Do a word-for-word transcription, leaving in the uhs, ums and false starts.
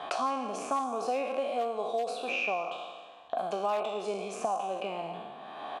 Time the sun was over the hill, the horse was shod, and the rider was in his saddle again.